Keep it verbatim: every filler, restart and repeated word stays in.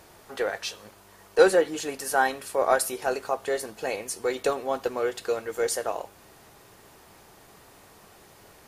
direction. Those are usually designed for R C helicopters and planes where you don't want the motor to go in reverse at all.